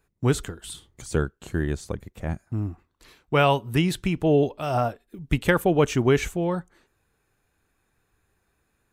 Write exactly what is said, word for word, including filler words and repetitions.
whiskers. Because they're curious like a cat. Mm. Well, these people, uh, be careful what you wish for.